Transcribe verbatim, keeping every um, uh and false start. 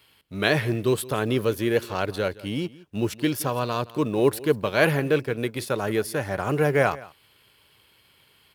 میں ہندوستانی وزیر خارجہ کی مشکل سوالات کو نوٹس کے بغیر ہینڈل کرنے کی صلاحیت سے حیران رہ گیا!